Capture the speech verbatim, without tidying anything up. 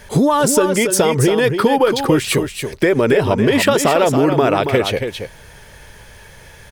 હું આ સંગીત સાંભળીને ખૂબ જ ખુશ છું. તે મને હંમેશા સારા મૂડમાં રાખે છે.